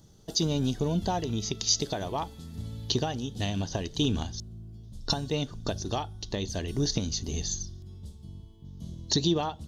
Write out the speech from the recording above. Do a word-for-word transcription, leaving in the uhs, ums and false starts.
はちねんにフロンターレに移籍してからは怪我に悩まされています。完全復活が期待される選手です。次は